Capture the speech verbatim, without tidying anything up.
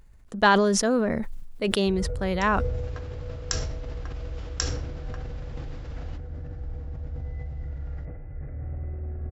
The battle is over. The game is played out.